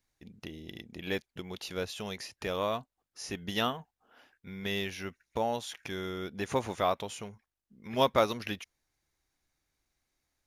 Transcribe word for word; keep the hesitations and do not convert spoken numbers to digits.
des, des lettres de motivation, et cetera, c'est bien, mais je pense que des fois, il faut faire attention. Moi, par exemple, je l'ai